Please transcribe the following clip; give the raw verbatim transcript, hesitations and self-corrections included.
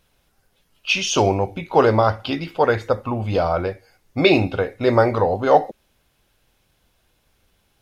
Ci sono piccole macchie di foresta pluviale, mentre le mangrove occupano